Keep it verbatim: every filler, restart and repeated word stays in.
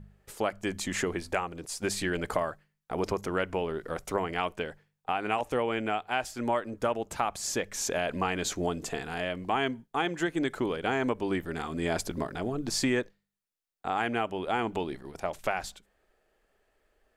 reflected to show his dominance this year in the car uh, with what the Red Bull are, are throwing out there. Uh, and then I'll throw in uh, Aston Martin double top six at minus one ten. I am I am I am drinking the Kool-Aid. I am a believer now in the Aston Martin. I wanted to see it. Uh, I'm now I'm a believer with how fast